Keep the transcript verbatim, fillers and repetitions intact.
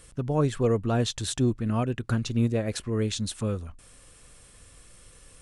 The boys were obliged to stoop in order to continue their explorations further.